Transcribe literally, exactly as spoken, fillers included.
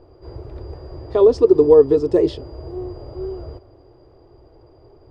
Hell, let's look at the word visitation.